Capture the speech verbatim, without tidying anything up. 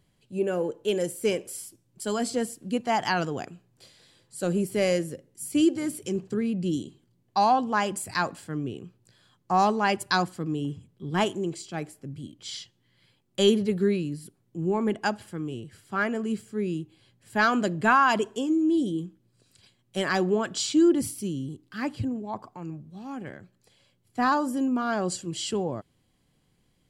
you know, in a sense. So let's just get that out of the way. So he says, see this in three D. All lights out for me. All lights out for me. Lightning strikes the beach. eighty degrees. Warm it up for me. Finally free. Found the God in me. And I want you to see I can walk on water. Thousand miles from shore.